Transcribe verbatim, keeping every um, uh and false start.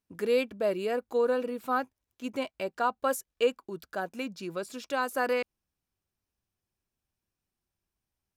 Great barrier coral रिफांत कितें एकापस एक उदकांतली जीवसृश्ट आसा रे!